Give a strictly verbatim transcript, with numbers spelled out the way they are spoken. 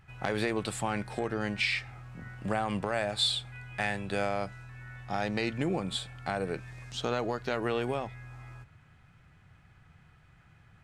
I was able to find quarter-inch round brass, and uh, I made new ones out of it. So that worked out really well.